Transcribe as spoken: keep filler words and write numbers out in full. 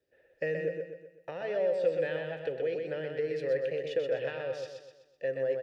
And I also now have to wait nine days where I can't show the house and, like,